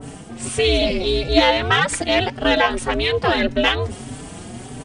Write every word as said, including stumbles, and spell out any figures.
Sí, y, y además el relanzamiento del plan